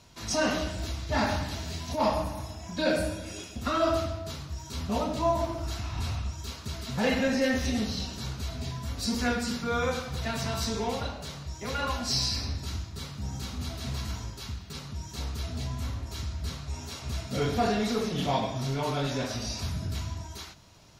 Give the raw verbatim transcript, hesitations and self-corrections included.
cinq, quatre, trois, deux, un. Retour. Allez, deuxième fini. Souffle un petit peu, quinze à vingt secondes, et on avance. Euh, troisième iso fini, pardon. Je vais enlever l'exercice.